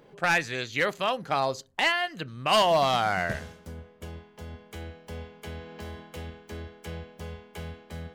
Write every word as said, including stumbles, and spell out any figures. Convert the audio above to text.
prizes, your phone calls, and more.